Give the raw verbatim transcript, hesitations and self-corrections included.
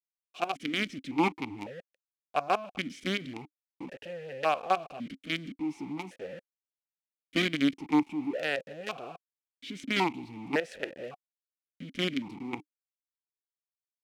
حافظتي ممكن أعطي سيدي أعطي كل أسمسة كل تكون أعطي شو سيدي مثلا كل